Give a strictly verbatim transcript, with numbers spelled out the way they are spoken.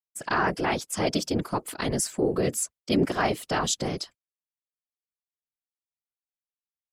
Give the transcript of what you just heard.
A gleichzeitig den Kopf eines Vogels, dem Greif, darstellt.